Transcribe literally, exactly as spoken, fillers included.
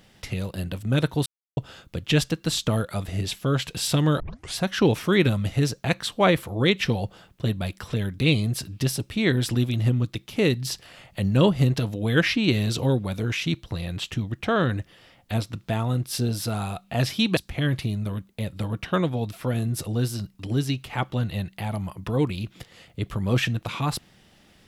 tail end of medical school, but just at the start of his first summer of sexual freedom, his ex-wife Rachel, played by Claire Danes, disappears, leaving him with the kids and no hint of where she is or whether she plans to return. As the balances, uh, as he is parenting the the return of old friends Liz, Lizzie Kaplan and Adam Brody, a promotion at the hospital